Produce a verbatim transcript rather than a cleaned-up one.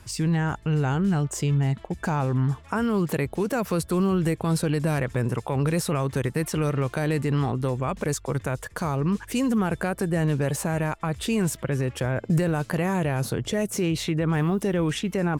presiunea la înălțime cu calm. Anul trecut a fost unul de consolidare pentru Congresul Autorităților Locale din Moldova, prescurtat CALM, fiind marcat de aniversarea a cincizecea de la crearea asociației și de mai multe reușite în